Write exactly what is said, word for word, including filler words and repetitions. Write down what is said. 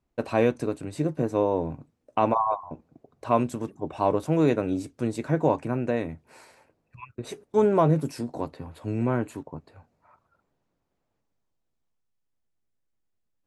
다이어트가 좀 시급해서 아마 다음 주부터 바로 천국의 계단 이십 분씩 할 것 같긴 한데 십 분만 해도 죽을 것 같아요. 정말 죽을 것 같아요.